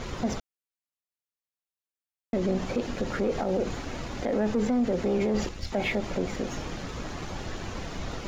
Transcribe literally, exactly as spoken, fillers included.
has been picked to create artwork that represent the various special places.